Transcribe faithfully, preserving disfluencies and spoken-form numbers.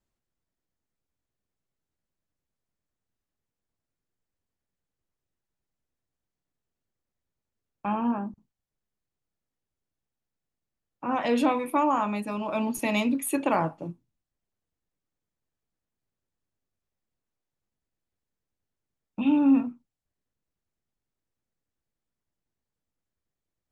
Ah, ah, eu já ouvi falar, mas eu não, eu não sei nem do que se trata.